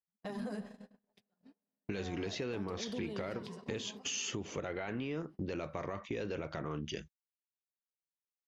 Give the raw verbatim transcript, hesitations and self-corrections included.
L'església de Mascricar és sufragània de la parròquia de la Canonja.